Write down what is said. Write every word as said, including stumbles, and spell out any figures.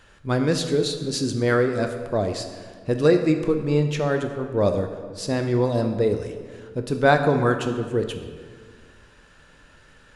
My mistress, Missus Mary F. Price, had lately put me in charge of her brother, Samuel M. Bailey, a tobacco merchant of Richmond.